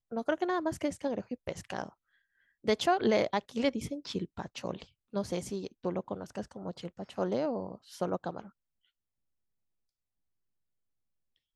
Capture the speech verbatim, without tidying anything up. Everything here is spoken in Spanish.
No creo que nada más que es cangrejo y pescado. De hecho, le, aquí le dicen chilpachole. No sé si tú lo conozcas como chilpachole o solo camarón.